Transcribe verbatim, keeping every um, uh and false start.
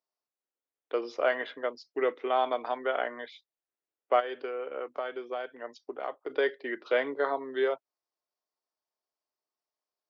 Das ist eigentlich ein ganz guter Plan. Dann haben wir eigentlich beide, äh, beide Seiten ganz gut abgedeckt. Die Getränke haben wir